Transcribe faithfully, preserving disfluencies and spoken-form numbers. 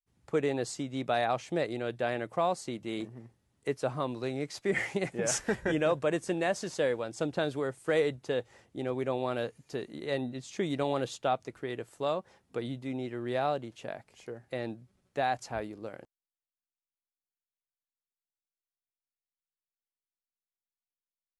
put in a C D by Al Schmitt, you know, a Diana Krall C D, mm-hmm. it's a humbling experience, yeah. you know, but it's a necessary one. Sometimes we're afraid to, you know, we don't want to, to, and it's true, you don't want to stop the creative flow, but you do need a reality check. Sure. And that's how you learn.